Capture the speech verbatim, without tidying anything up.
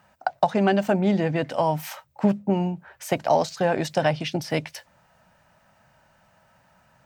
Auch in meiner Familie wird auf guten Sekt Austria, österreichischen Sekt